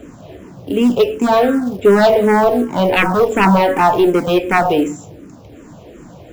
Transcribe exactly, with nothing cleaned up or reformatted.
Lee Ek Tieng, Joanne Hon, and Abdul Samad are in the database.